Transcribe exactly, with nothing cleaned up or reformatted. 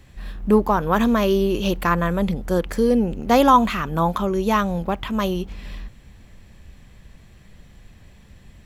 ดูก่อนว่าทำไมเหตุการณ์นั้นมันถึงเกิดขึ้นได้ลองถามน้องเขาหรือยังว่าทำไม